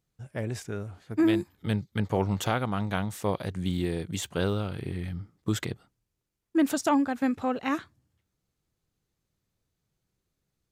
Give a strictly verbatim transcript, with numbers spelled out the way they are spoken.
alle steder. Så... Mm. Men, men, men Poul, hun takker mange gange for, at vi, øh, vi spreder øh, budskabet. Men forstår hun godt, hvem Poul er?